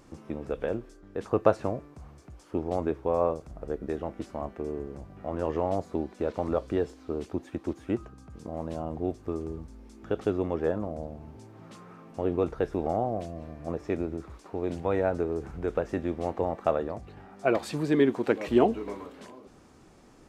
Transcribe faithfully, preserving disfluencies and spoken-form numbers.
qui nous appellent. Être patient, souvent des fois avec des gens qui sont un peu en urgence ou qui attendent leur pièce tout de suite, tout de suite. On est un groupe très très homogène, on, on rigole très souvent, on, on essaie de, de trouver le moyen de, de passer du bon temps en travaillant. Alors si vous aimez le contact client,